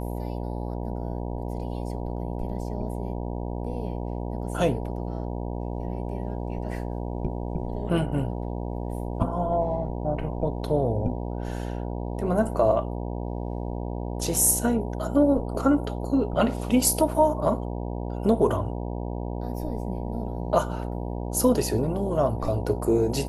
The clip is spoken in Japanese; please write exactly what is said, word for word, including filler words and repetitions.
際のなんか物理現象とかに照らし合わせてなんかそういうことがやられてるなっていうのがおもろいかなと思います。ああ、なるほど。でもなんか、実際、あの監督、あれ、クリストファー、あノーランあ、そうですね。ノーラン監あ、督。そうですよね。ノーラン監督自